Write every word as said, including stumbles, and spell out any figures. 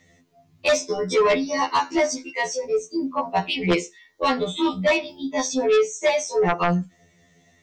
Esto llevaría a clasificaciones incompatibles cuando sus delimitaciones se solapan.